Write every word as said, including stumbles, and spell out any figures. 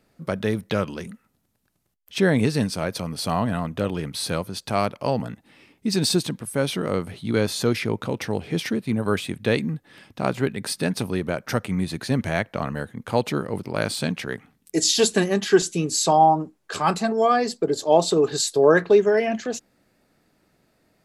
by Dave Dudley. Sharing his insights on the song and on Dudley himself is Todd Ullman. He's an assistant professor of U S Sociocultural History at the University of Dayton. Todd's written extensively about trucking music's impact on American culture over the last century. It's just an interesting song content-wise, but it's also historically very interesting.